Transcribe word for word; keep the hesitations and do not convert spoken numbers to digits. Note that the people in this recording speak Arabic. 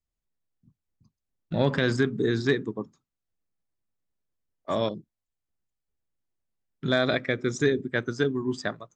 ما هو كان الذئب الذئب برضه. اه لا لا، كانت الذئب كانت الذئب الروسي عامة.